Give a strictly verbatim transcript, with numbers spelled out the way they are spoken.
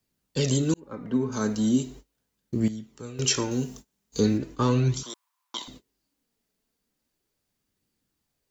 Eddino Abdul Hadi, Wee Beng Chong, and Ang Hin Kee.